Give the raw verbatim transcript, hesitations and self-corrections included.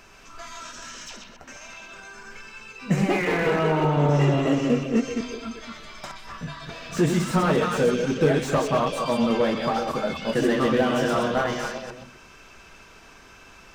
So she's tired, so the dirt stop out on the way back because they live in the nice.